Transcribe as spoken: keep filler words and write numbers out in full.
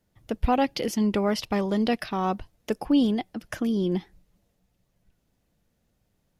The product is endorsed by Linda Cobb, the Queen of Clean.